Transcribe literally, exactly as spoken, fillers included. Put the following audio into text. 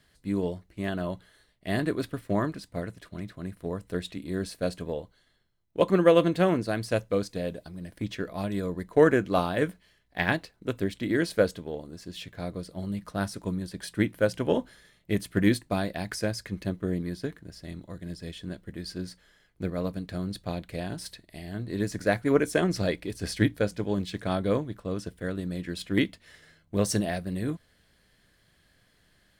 Buell piano, and it was performed as part of the twenty twenty-four Thirsty Ears Festival. Welcome to Relevant Tones. I'm Seth Boustead. I'm going to feature audio recorded live at the Thirsty Ears Festival. This is Chicago's only classical music street festival. It's produced by Access Contemporary Music, the same organization that produces the Relevant Tones podcast, and it is exactly what it sounds like. It's a street festival in Chicago. We close a fairly major street, Wilson Avenue.